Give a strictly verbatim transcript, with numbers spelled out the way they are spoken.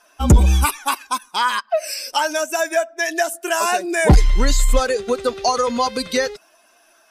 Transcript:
Она зовет меня странным. Wrist flooded with them automobile get.